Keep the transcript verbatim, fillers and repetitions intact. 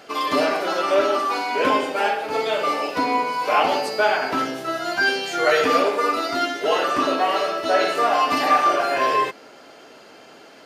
Back to the middle, middle's back to the middle. Balance back. Trade over, one to the bottom, face up.